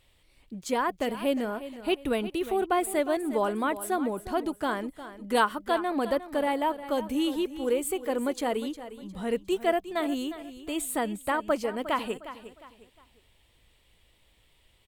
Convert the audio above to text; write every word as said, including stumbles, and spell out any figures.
ज्या तऱ्हेनं हे ट्वेंटी फोर बाय सेवन वॉलमार्टचं मोठं दुकान ग्राहकांना मदत करायला कधीही पुरेसे कर्मचारी भरती करत नाही, ते संतापजनक आहे.